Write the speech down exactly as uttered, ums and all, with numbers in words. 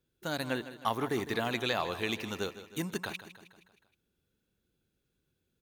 താരങ്ങൾ അവരുടെ എതിരാളികളെ അവഹേളിക്കുന്നത് എന്ത് കഷ്ടം.